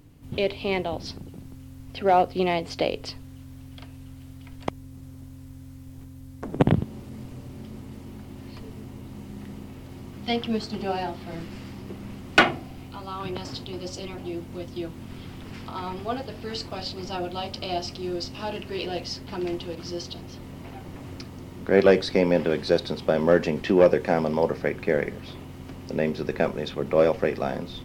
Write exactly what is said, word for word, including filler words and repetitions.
it handles throughout the United States. Thank you, Mister Doyle, for allowing us to do this interview with you. Um, one of the first questions I would like to ask you is, how did Great Lakes come into existence? Great Lakes came into existence by merging two other common motor freight carriers. The names of the companies were Doyle Freight Lines